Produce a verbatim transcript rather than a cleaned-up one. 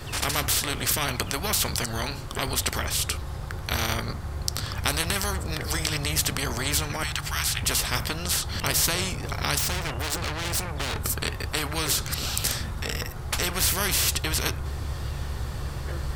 I'm absolutely fine, but there was something wrong. I was depressed. Um, and there never really needs to be a reason why you're depressed, it just happens. I say I say there wasn't a reason, but it, it was, it, it was very, it was a,